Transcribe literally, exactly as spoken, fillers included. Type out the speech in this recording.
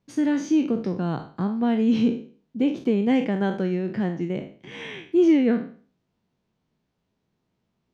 珍しいことがあんまりできていないかなという感じで、にじゅうよっ